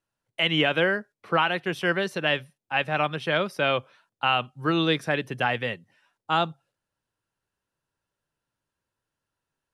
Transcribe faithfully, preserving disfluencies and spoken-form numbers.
any other product or service that I've I've had on the show. So um, really excited to dive in. Um,